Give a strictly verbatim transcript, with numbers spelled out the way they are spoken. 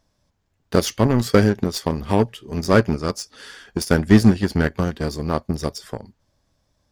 Das Spannungsverhältnis von Haupt- und Seitensatz ist ein wesentliches Merkmal der Sonatensatzform.